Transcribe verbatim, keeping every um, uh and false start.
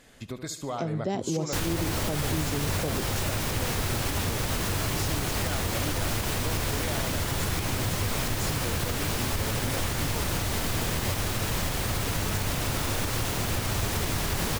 Cito testuale, ma that was really confusing for me.